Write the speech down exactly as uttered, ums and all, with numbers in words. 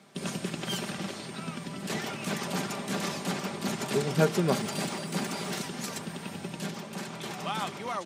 Halt zu machen. Wow, you are